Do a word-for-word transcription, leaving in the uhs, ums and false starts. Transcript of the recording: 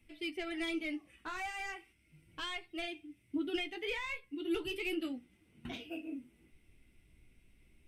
six seven nine ten আয় আয় আয় আয় নেই ভুতু নেই তাড়াতাড়ি আয় ভুতু লুকিয়েছে কিন্তু